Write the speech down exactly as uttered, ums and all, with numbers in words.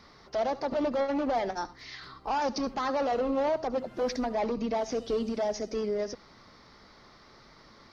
तर तपाईले गर्नु भएन। अ त्यो पागलहरु हो, तपाईको पोस्टमा गाली दिइराछ, केही दिइराछ, त्यही दिइराछ।